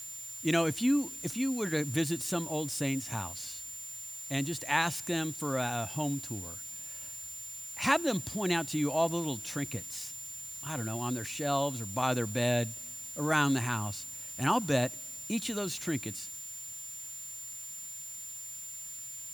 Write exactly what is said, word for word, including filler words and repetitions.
You know, if you if you were to visit some old saint's house and just ask them for a home tour, have them point out to you all the little trinkets, I don't know, on their shelves or by their bed, around the house. And I'll bet each of those trinkets